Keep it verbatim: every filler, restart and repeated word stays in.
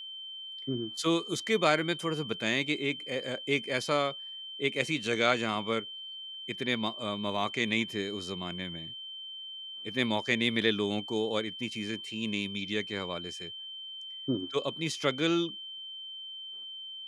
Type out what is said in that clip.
हुँ, हुँ। सो उसके बारे में थोड़ा-सा बताएँ कि एक ए अ, एक ऐसा एक ऐसी जगह जहाँ पर इतने म अ, मौक़े नहीं थे उस ज़माने में, इतने मौके नहीं मिले लोगों को और इतनी चीज़ें थी नहीं मीडिया के हवाले से। हुँ, हुँ। तो अपनी स्ट्रगल